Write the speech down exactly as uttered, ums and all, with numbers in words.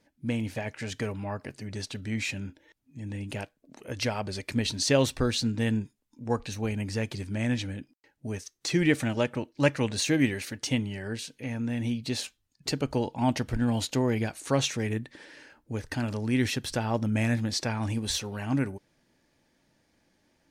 manufacturers go to market through distribution, and then he got a job as a commissioned salesperson, then worked his way in executive management with two different electrical, electrical distributors for ten years. And then he just, typical entrepreneurial story, got frustrated with kind of the leadership style, the management style he was surrounded with.